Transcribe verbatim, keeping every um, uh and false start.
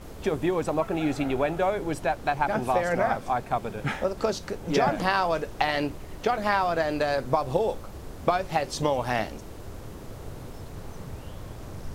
Your viewers, I'm not going to use innuendo. It was that that happened no, last fair night. Enough. I covered it. Well, of course, John yeah. Howard and John Howard and uh, Bob Hawke both had small hands.